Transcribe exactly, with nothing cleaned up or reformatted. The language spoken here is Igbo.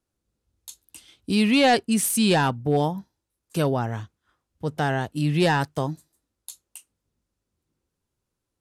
iri isii abụọ kewara pụtara iri atọ.